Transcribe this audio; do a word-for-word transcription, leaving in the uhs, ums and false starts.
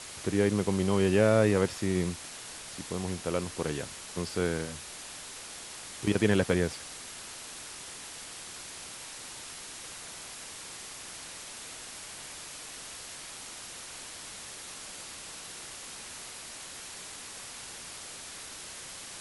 Me gustaría irme con mi novia allá y a ver si, si podemos instalarnos por allá. Entonces, tú ya tienes la experiencia.